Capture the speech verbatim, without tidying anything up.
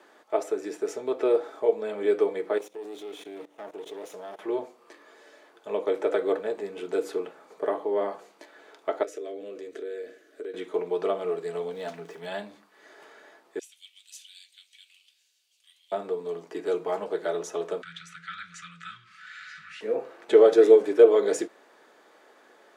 Astăzi este sâmbătă, opt noiembrie două mii paisprezece și am plăcerea să mă aflu în localitatea Gornet din județul Prahova, acasă la unul dintre regii columbodramelor din România în ultimii ani. Este vorba despre campionul, domnul Titel Banu, pe care îl salutăm pe această cale. Vă salutăm. Și eu. Ce faceți, domnul Titel? V-am găsit.